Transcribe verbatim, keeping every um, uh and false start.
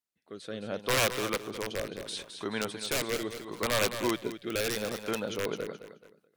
sain ühe toreda üllatuse osaliseks, kui minu sotsiaalvõrgustiku kanaleid kuulutati üle erinevate õnnesoovidega.